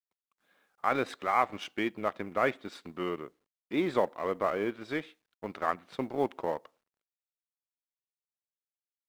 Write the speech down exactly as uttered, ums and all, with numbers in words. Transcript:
Alle Sklaven spähten nach dem leichtesten Bürde. Esop aber beeilte sich und rannte zum Brotkorb.